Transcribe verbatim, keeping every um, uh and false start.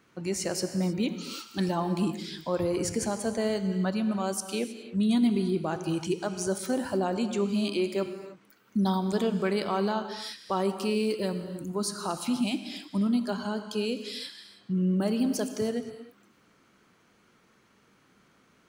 आगे सियासत में भी लाऊंगी। और इसके साथ साथ मरीम नवाज़ के मियाँ ने भी ये बात कही थी। अब ज़फ़र हलाली जो हैं एक नामवर और बड़े आला पाई के वो सहाफ़ी हैं, उन्होंने कहा कि मरीम सफ़दर